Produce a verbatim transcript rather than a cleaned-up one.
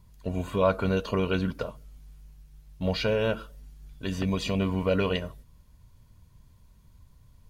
On vous fera connaître le résultat. Mon cher, les émotions ne vous valent rien.